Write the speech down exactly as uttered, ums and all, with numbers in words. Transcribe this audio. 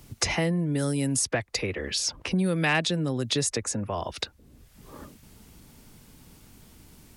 ten million spectators. Can you imagine the logistics involved?